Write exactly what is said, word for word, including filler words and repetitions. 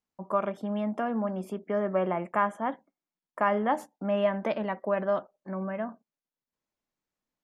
corregimiento del municipio de Belalcázar, Caldas, mediante el acuerdo número